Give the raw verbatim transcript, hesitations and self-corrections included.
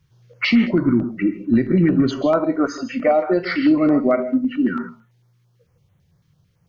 Cinque gruppi, le prime due squadre classificate accedevano ai quarti di finale.